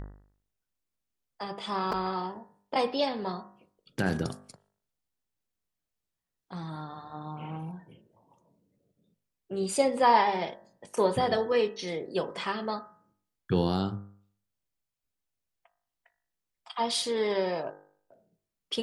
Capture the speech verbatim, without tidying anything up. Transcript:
那它带电吗？带的。啊，你现在所在的位置有它吗？有啊。它是